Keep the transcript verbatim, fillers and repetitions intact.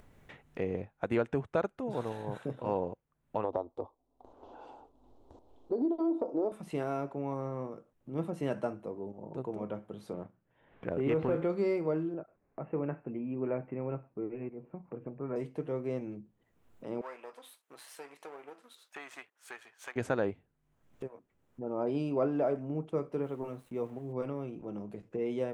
Eh, ¿a ti igual te gusta harto o no, o, o no tanto? Creo que no me, fa- no me fascina como... No me fascina tanto como, como ¿Tanto? otras personas. Claro. Y Sí, o sea, por, creo que igual hace buenas películas, tiene buenos papeles y eso. Por ejemplo, la he visto creo que en, en White Lotus. No sé si has visto White Lotus. sí, sí, sí, sí. Sé que sale ahí. Sí, bueno, Bueno, ahí igual hay muchos actores reconocidos muy buenos y bueno, que esté ella